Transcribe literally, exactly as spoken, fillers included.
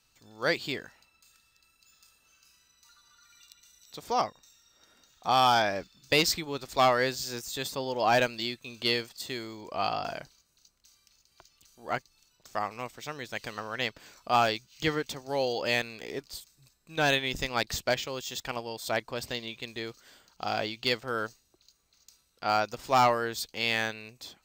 right here. It's a flower. Uh, basically what the flower is, is it's just a little item that you can give to, uh, I, I don't know, for some reason I can't remember her name. Uh, give it to Roll, and it's not anything like special, it's just kind of a little side quest thing you can do. Uh, you give her, uh, the flowers, and,